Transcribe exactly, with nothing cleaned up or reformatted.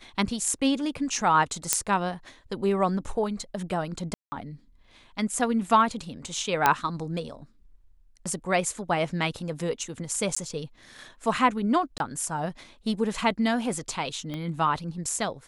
and he speedily contrived to discover that we were on the point of going to dine, and so invited him to share our humble meal, as a graceful way of making a virtue of necessity, for had we not done so, he would have had no hesitation in inviting himself.